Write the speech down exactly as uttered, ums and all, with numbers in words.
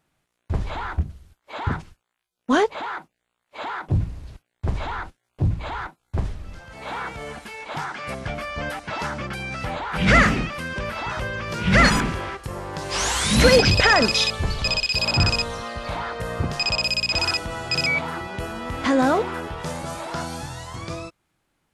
What? Straight punch! Hello?